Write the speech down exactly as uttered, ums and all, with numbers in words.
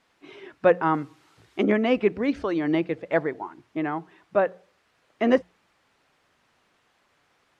But, um, and you're naked briefly, you're naked for everyone, you know. But, and this